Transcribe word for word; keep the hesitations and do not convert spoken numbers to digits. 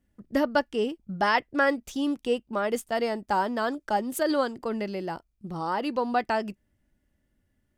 ಹುಟ್ದ್‌ಹಬ್ಬಕ್ಕೆ Batman theme cake ಮಾಡಿಸ್ತಾರೆ ಅಂತ ನಾನ್ ಕನ್ಸಲ್ಲೂ ಅನ್ಕೊಂಡಿರ್ಲಿಲ್ಲ. ಭಾರೀ ಬೊಂಬಾಟಾಗಿತ್ತು!